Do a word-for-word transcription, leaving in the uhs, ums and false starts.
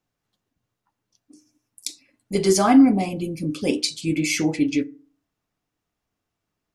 The design remained incomplete due to shortage of